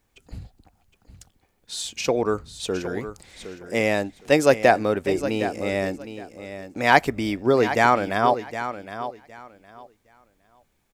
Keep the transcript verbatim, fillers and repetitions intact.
shoulder surgery, shoulder surgery. and things like and that motivate like me. That motivate and, me. And man, I could be really, down, could be and really down and out.